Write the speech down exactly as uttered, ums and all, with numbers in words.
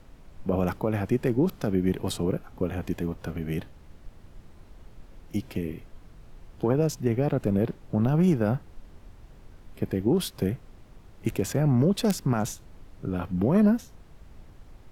bajo las cuales a ti te gusta vivir o sobre las cuales a ti te gusta vivir. Y que puedas llegar a tener una vida que te guste y que sean muchas más las buenas